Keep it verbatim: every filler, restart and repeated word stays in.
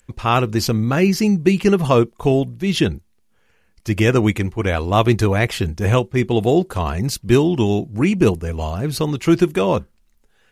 part of this amazing beacon of hope called Vision. Together we can put our love into action to help people of all kinds build or rebuild their lives on the truth of God.